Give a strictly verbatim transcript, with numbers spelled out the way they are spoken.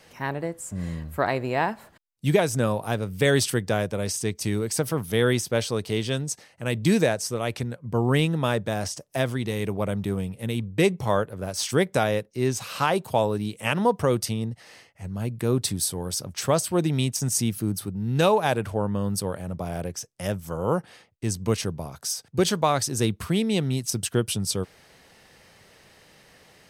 candidates mm. for I V F. You guys know I have a very strict diet that I stick to, except for very special occasions. And I do that so that I can bring my best every day to what I'm doing. And a big part of that strict diet is high quality animal protein and my go-to source of trustworthy meats and seafoods with no added hormones or antibiotics ever is ButcherBox. ButcherBox is a premium meat subscription service.